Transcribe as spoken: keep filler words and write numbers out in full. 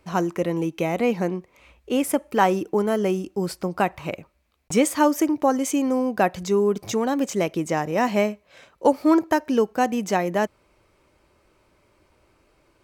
हल करन लई कह रहे हैं, ये सप्लाई उन्हां लई उस तों घੱਟ है। जिस हाउसिंग पॉलिसी नूं गठजोड़ चोणां विच लैके जा रहा है, वो हुण तक लोकां दी जायदाद